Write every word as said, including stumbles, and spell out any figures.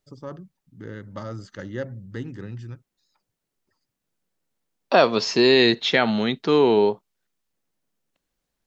sabe? É, básica. E é bem grande, né? É, você tinha muito.